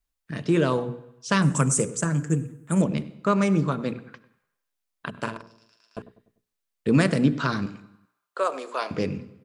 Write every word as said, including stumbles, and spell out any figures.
ที่เราสร้างคอนเซปต์สร้างขึ้นทั้งหมดเนี่ยก็ไม่มีความเป็นอัตตาหรือแม้แต่นิพพานก็มีความเป็น